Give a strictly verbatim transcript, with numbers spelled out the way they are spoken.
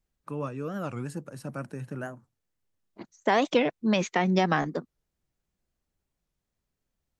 Coba, yo agarré ese- esa parte de este lado. ¿Sabes qué? Me están llamando.